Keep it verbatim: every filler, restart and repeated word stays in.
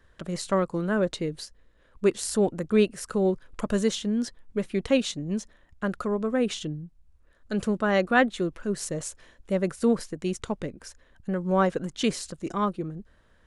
of historical narratives, which sought the Greeks call propositions, refutations, and corroboration, until by a gradual process they have exhausted these topics and arrive at the gist of the argument.